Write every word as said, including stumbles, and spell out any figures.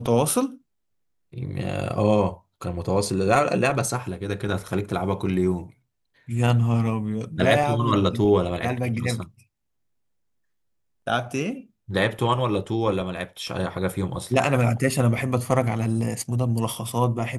متواصل. اه آه، كان متواصل. لا- لعبة سهلة كده كده هتخليك تلعبها كل يوم. يا نهار ابيض، انت لا يا لعبت عم. واحد ولا اتنين ولا ما قلبك لعبتش اصلا؟ جامد. لعبت ايه؟ لعبت واحد ولا اتنين ولا ما لعبتش اي حاجة فيهم اصلا؟ لا انا ما لعبتهاش، انا بحب اتفرج على ال- اسمه ده الملخصات، بحب